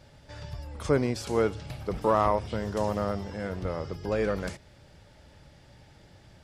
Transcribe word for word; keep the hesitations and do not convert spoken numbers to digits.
Clint Eastwood, the brow thing going on, and uh, the blade on the